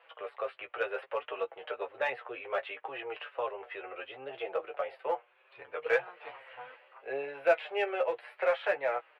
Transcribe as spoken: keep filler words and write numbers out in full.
Kloskowski, prezes Portu Lotniczego w Gdańsku, i Maciej Kuźmicz, Forum Firm Rodzinnych. Dzień dobry Państwu. Dzień dobry. Zaczniemy od straszenia.